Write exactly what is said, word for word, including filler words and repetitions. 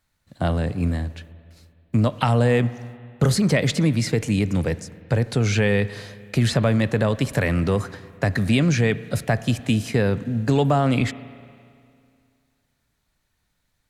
Ale ináč. No ale prosím ťa, ešte mi vysvetlí jednu vec, pretože keď už sa bavíme teda o tých trendoch, tak viem, že v takých tých globálnejších